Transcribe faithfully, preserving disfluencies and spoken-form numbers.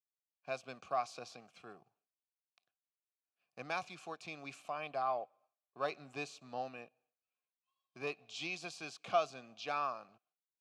has been processing through. In Matthew fourteen, we find out right in this moment that Jesus' cousin, John,